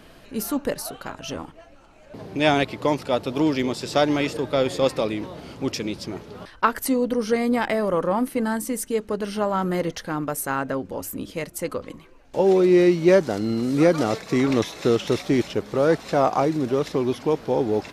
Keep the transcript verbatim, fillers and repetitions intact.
I super su, kaže on. Nema nekih konflikata, družimo se sa njima isto kao i sa ostalim učenicima. Akciju udruženja Euro-Rom finansijski je podržala američka ambasada u Bosni i Hercegovini. Ovo je jedan, jedna aktivnost što se tiče projekta, a između ostalog u sklopu ovog